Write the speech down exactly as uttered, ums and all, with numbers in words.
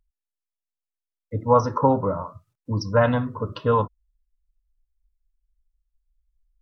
It was a cobra, whose venom could kill.